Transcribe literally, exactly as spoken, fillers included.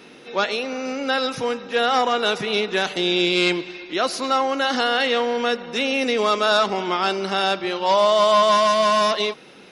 وإن الفجار لفي جحيم يصلونها يوم الدين وما هم عنها بغائب